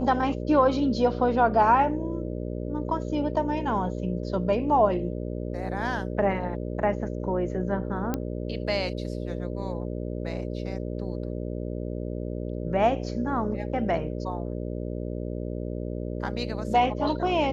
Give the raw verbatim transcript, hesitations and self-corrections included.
Ainda mais se hoje em dia eu for jogar, eu não, não consigo também não, assim, sou bem mole. Será? Pra, pra essas coisas, aham. Uhum. E Bet, você já jogou? Bet é tudo. Bet? Não, o é que é Bet? Bom. Amiga, você Bet eu não conheço.